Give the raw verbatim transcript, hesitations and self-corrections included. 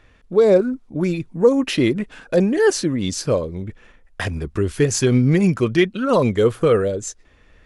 Well, we wrote it a nursery song, and the professor mingled it longer for us.